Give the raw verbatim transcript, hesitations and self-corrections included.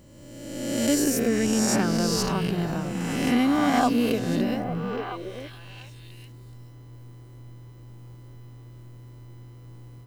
This is the ringing sound I was talking about. Can anyone help me get rid of it?